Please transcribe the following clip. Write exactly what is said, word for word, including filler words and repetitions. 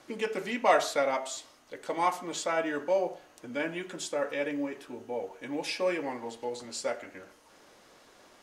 You can get the V-bar setups that come off from the side of your bow, and then you can start adding weight to a bow. And we'll show you one of those bows in a second here.